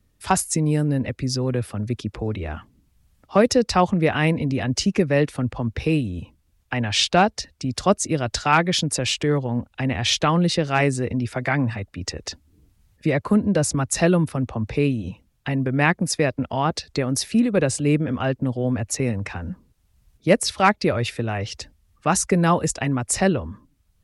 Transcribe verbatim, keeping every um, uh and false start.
faszinierenden Episode von Wikipedia. Heute tauchen wir ein in die antike Welt von Pompeji, einer Stadt, die trotz ihrer tragischen Zerstörung eine erstaunliche Reise in die Vergangenheit bietet. Wir erkunden das Marcellum von Pompeji, einen bemerkenswerten Ort, der uns viel über das Leben im alten Rom erzählen kann. Jetzt fragt ihr euch vielleicht, was genau ist ein Marcellum?